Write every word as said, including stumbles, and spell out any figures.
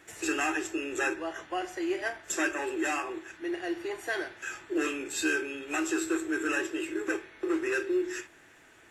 Diese Nachrichten seit zweitausend Jahren. Und ähm, manches dürfen wir vielleicht nicht überbewerten.